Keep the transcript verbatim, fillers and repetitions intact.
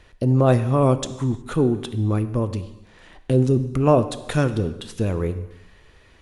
and my heart grew cold in my body, and the blood curdled therein.